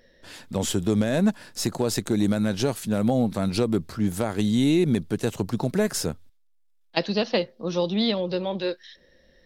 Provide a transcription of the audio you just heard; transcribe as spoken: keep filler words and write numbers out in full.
Dans ce domaine, c'est quoi? C'est que les managers, finalement, ont un job plus varié, mais peut-être plus complexe. Ah, tout à fait. Aujourd'hui, on demande